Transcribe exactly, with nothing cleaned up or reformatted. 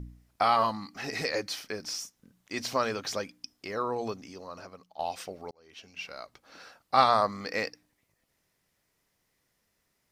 Um, it's it's it's funny though, because like Errol and Elon have an awful relationship. Um, it,